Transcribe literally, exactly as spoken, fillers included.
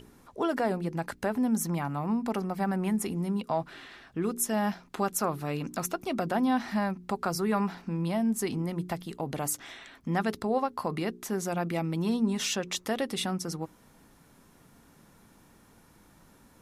Ulegają jednak pewnym zmianom. Porozmawiamy między innymi o luce płacowej. Ostatnie badania pokazują między innymi taki obraz. Nawet połowa kobiet zarabia mniej niż cztery tysiące złotych.